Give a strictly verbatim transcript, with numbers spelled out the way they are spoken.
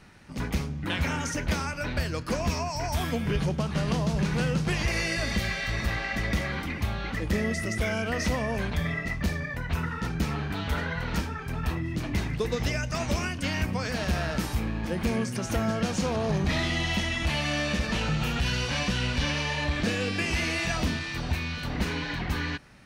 Me haga secar el pelo con un viejo pantalón del pin. Me gusta estar al sol. Todo el día, todo el tiempo, yeah. Me gusta estar al sol.